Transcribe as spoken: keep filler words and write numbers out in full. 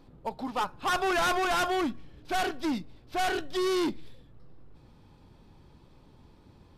O kurwa! Hamuj, hamuj, hamuj! Ferdi! Ferdi!